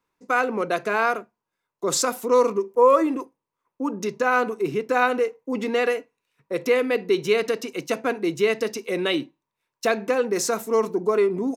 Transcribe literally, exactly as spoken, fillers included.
municipal mo Dakar ko safrordu ɓoyndu udditandu e hitande ujunere e temedde jeetati e capanɗe jeetati e nayi caggal nde safrordu gore ndu